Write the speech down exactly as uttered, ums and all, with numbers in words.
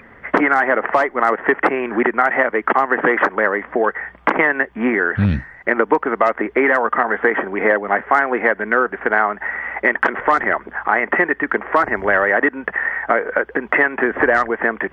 He and I had a fight when I was fifteen. We did not have a conversation, Larry, for ten years. Mm. And the book is about the eight-hour conversation we had when I finally had the nerve to sit down and confront him. I intended to confront him, Larry. I didn't uh, intend to sit down with him to